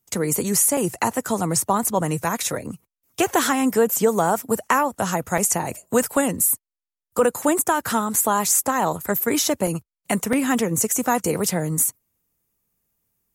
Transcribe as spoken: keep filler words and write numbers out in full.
factories that use safe, ethical, and responsible manufacturing. Get the high-end goods you'll love without the high price tag with Quince. Go to quince.com slash style for free shipping and three sixty-five day returns.